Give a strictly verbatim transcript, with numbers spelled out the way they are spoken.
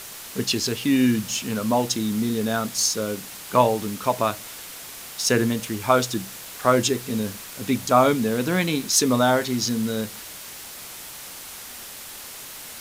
which is a huge, you know, multi-million ounce uh, gold and copper sedimentary hosted project in a, a big dome there. Are there any similarities in the